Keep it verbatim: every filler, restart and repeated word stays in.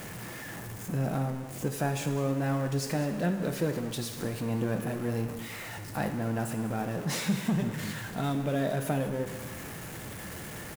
the um, the fashion world now, or just kind of, I feel like I'm just breaking into it. I really, I know nothing about it, um, but I, I find it very